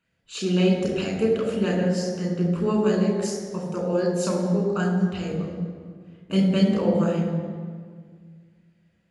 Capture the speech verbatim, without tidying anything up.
She laid the packet of letters and the poor relics of the old songbook on the table, and bent over him.